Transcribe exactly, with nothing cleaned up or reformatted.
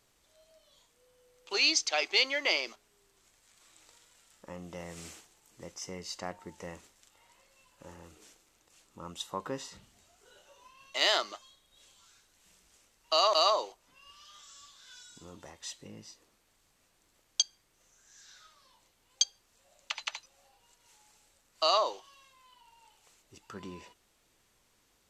Please type in your name. And um, let's say start with the uh, mom's focus. M. O. No backspace. O. It's pretty